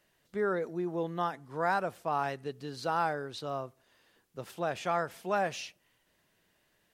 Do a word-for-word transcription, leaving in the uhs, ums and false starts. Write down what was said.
Spirit, we will not gratify the desires of the flesh. Our flesh